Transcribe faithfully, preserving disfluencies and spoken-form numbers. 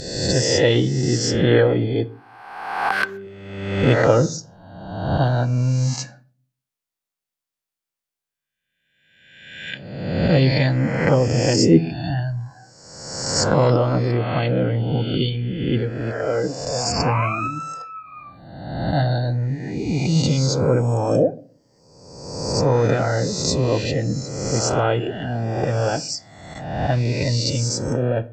say zero equals and you can go to basic and scroll down until you find a removing video clicker test run, and you can change for the mode. So there are two options, dislike and then left, and you can change to the left